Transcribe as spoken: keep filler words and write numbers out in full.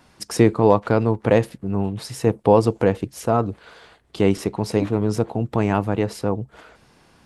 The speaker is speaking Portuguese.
que você coloca no pré, no, não sei se é pós ou pré-fixado, que aí você consegue pelo menos acompanhar a variação.